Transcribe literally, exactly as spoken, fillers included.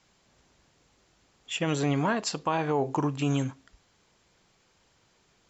Чем занимается Павел Грудинин?